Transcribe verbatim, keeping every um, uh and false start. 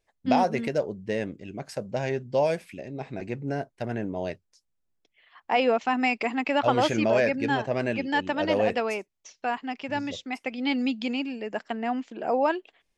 بعد امم. كده قدام المكسب ده هيتضاعف لان احنا جبنا ثمن المواد. ايوه فاهمك، احنا كده او مش خلاص يبقى المواد، جبنا جبنا ثمن جبنا تمن الادوات. الادوات. فاحنا كده مش بالظبط. محتاجين ال مية جنيه اللي دخلناهم في الاول.